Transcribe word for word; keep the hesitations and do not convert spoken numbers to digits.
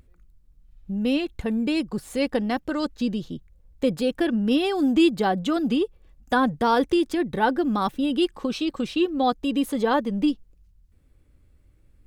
में ठंडे गुस्से कन्नै भरोची दी ही ते जेकर में उं'दी जज्ज होंदी तां दालती च ड्रग माफियें गी खुशी खुशी मौती दी स'जा दिंदी।